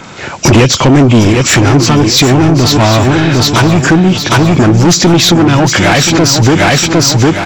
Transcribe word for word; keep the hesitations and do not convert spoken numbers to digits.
Und jetzt kommen die Finanzsanktionen, das war das angekündigt, man wusste nicht so genau, greift das, wird, greift das, wird.